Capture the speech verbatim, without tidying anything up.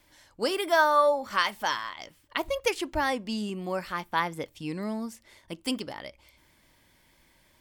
Way to go, high five. I think there should probably be more high fives at funerals. Like, think about it.